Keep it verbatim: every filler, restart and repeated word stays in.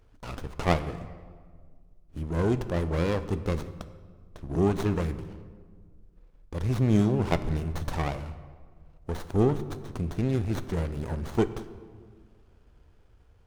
out of Cairo. He rode by way of the desert towards Arabia, but his mule happening to tire, was forced to continue his journey on foot.